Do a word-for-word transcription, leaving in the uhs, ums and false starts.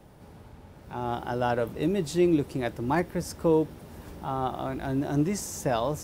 Uh, a lot of imaging, looking at the microscope uh, on, on, on these cells.